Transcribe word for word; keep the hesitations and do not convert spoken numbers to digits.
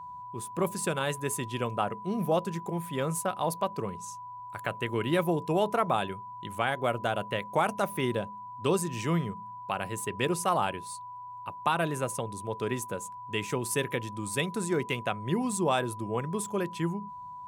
Os profissionais decidiram dar um voto de confiança aos patrões. A categoria voltou ao trabalho e vai aguardar até quarta-feira, doze de junho, para receber os salários. A paralisação dos motoristas deixou cerca de duzentos e oitenta mil usuários do ônibus coletivo